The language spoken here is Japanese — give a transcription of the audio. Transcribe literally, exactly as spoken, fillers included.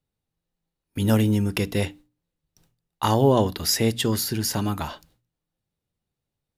実りに向けて青々と成長する様が